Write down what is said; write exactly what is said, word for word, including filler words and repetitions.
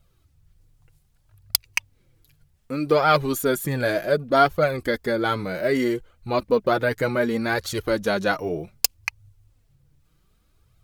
Ŋdɔ aʋu sesĩ le egba ƒe ŋkeke la me eye mɔkpɔkpɔ aɖeke meli na tsi ƒe dzadza o.